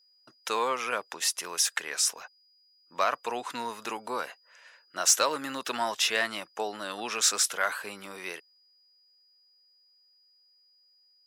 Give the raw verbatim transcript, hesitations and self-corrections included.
тоже опустилась в кресло. Барб рухнула в другое. Настала минута молчания, полная ужаса, страха и неуверенности.